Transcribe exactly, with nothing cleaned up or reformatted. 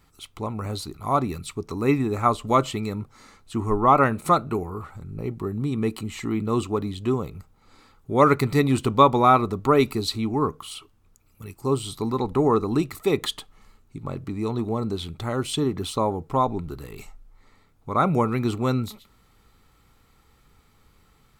This plumber has an audience with the lady of the house watching him through her wrought iron front door, and neighbor and me making sure he knows what he's doing. Water continues to bubble out of the break as he works. When he closes the little door, the leak fixed, he might be the only one in this entire city to solve a problem today. What I'm wondering is when